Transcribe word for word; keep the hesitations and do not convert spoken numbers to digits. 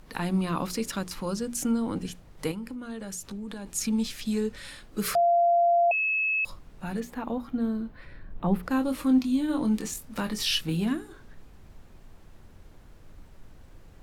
einem ja Aufsichtsratsvorsitzende und ich denke mal, dass du da ziemlich viel bef- War das da auch eine Aufgabe von dir und ist, war das schwer?